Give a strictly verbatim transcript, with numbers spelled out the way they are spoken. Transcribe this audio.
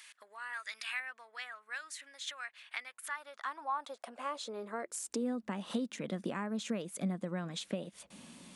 A wild and terrible wail rose from the shore and excited unwanted compassion in hearts steeled by hatred of the Irish race and of the Romish faith.